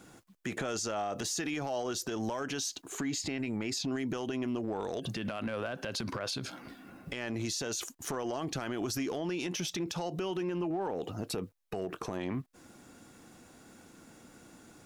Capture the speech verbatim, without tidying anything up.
because uh, the City Hall is the largest freestanding masonry building in the world. Did not know that. That's impressive. And he says for a long time, it was the only interesting tall building in the world. That's a bold claim.